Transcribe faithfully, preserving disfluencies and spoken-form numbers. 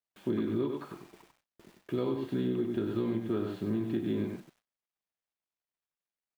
If we look closely with the zoom, it was minted in